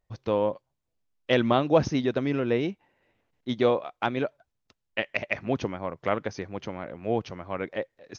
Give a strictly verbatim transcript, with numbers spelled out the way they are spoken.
Justo el mango así, yo también lo leí y yo, a mí lo- e- e- es, mucho mejor, claro que sí, es mucho, me- mucho mejor. Eh, eh,